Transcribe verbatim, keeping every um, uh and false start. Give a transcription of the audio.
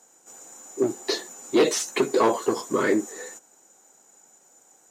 Und jetzt gibt auch noch mein